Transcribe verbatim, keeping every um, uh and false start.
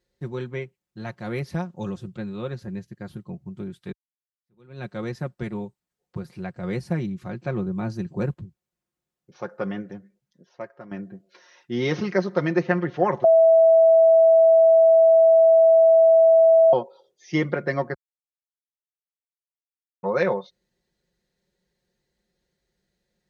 se vuelve la cabeza, o los emprendedores, en este caso el conjunto de ustedes, se vuelven la cabeza, pero pues la cabeza y falta lo demás del cuerpo. Exactamente, exactamente. Y es el caso también de Henry Ford. Siempre tengo que rodeos.